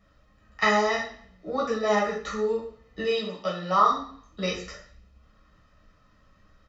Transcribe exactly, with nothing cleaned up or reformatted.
I would like to leave a long list.